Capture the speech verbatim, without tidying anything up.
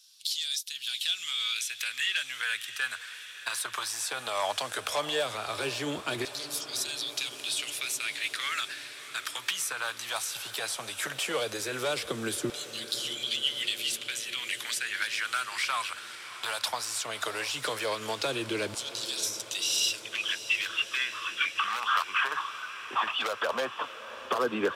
Qui est resté bien calme cette année. La Nouvelle-Aquitaine se positionne en tant que première région agricole française en termes de surface agricole, propice à la diversification des cultures et des élevages, comme le souligne Guillaume Rioux, il est vice-président du Conseil régional en charge de la transition écologique, environnementale et de la biodiversité. Et puis cette diversité, c'est effectivement sa richesse, et c'est ce qui va permettre, par la diversité,